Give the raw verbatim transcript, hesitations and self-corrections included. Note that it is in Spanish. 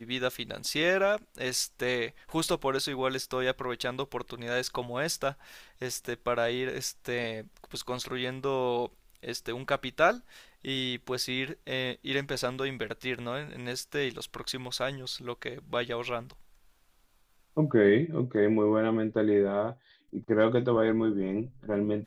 vida financiera. Este, justo por eso igual estoy aprovechando oportunidades como esta, este, para ir, este, pues construyendo, este, un capital y pues ir, eh, ir empezando a invertir, ¿no? En, en este y los próximos años, lo que vaya ahorrando. Ok, ok, muy buena mentalidad y creo que te va a ir muy bien. Realmente